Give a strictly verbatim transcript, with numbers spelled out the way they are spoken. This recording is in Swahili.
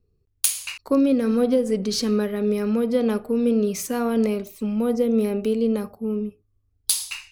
Kumi na moja zidisha mara mia moja na kumi ni sawa na elfu moja mia mbili na kumi.